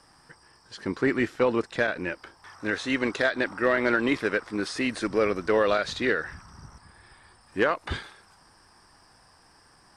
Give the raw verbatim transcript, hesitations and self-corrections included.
is completely filled with catnip. There's even catnip growing underneath of it from the seeds who blew out of the door last year. Yep.